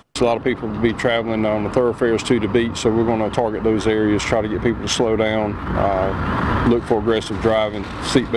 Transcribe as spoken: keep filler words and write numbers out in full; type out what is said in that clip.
A lot of people will be traveling on the thoroughfares to the beach, so we're going to target those areas, try to get people to slow down, uh, look for aggressive driving, seatbelt.